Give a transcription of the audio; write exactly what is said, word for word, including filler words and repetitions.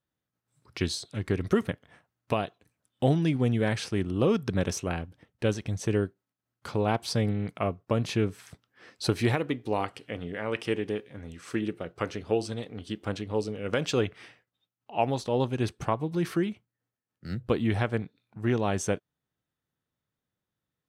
which is a good improvement. But only when you actually load the MetaSlab does it consider collapsing a bunch of... So if you had a big block and you allocated it and then you freed it by punching holes in it and you keep punching holes in it, eventually almost all of it is probably free, mm. but you haven't realized that